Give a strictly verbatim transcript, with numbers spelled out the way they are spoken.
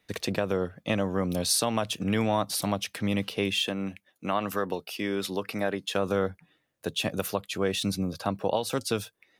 together in a room. There's so much nuance, so much communication, nonverbal cues, looking at each other, the ch- the fluctuations in the tempo, all sorts of